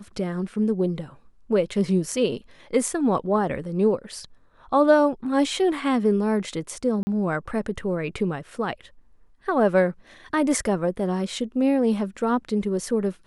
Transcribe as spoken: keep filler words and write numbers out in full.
down from the window, which, as you see, is somewhat wider than yours, although I should have enlarged it still more preparatory to my flight. However, I discovered that I should merely have dropped into a sort of